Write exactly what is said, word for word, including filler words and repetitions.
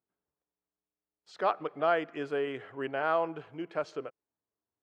Scot McKnight is a renowned New Testament